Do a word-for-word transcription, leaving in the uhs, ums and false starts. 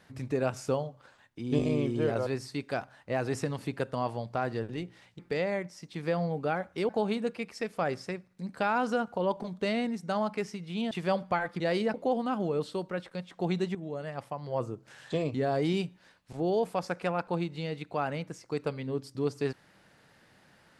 muita interação Sim, e às verdade. vezes fica, é, às vezes você não fica tão à vontade ali e perde, se tiver um lugar. Eu corrida, o que que você faz? Você em casa, coloca um tênis, dá uma aquecidinha, tiver um parque, e aí eu corro na rua. Eu sou praticante de corrida de rua, né, a famosa. E Sim. aí vou, faço aquela corridinha de quarenta, cinquenta minutos, duas, três